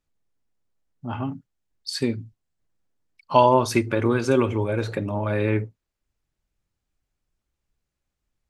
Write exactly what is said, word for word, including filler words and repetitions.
Ajá. Sí. Oh, sí, Perú es de los lugares que no he...